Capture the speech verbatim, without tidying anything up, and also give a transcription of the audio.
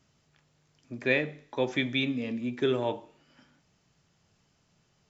Grab, Coffee Bean and Eaglehawk